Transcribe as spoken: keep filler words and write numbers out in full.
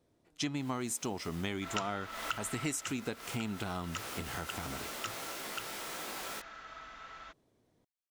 Jimmy Murray's daughter, Mary Dwyer, has the history that came down in her family.